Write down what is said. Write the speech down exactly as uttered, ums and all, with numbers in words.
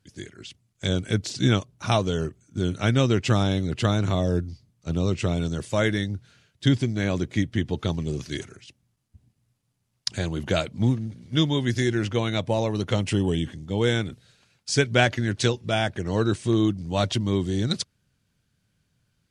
theaters. And it's, you know, how they're, they're, I know they're trying, they're trying hard. I know they're trying, and they're fighting tooth and nail to keep people coming to the theaters. And we've got mo- new movie theaters going up all over the country where you can go in and sit back in your tilt back and order food and watch a movie. And it's